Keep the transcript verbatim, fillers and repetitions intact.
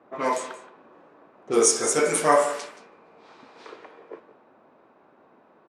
noch das Kassettenfach.